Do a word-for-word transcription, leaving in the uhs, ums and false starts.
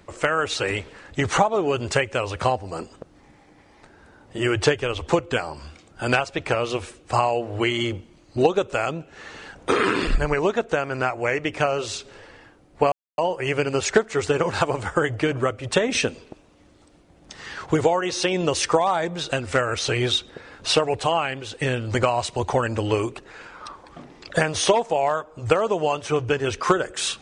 a Pharisee, you probably wouldn't take that as a compliment. You would take it as a put down. And that's because of how we look at them. And we look at them in that way because, well, even in the scriptures, they don't have a very good reputation. We've already seen the scribes and Pharisees several times in the gospel according to Luke. And so far, they're the ones who have been his critics.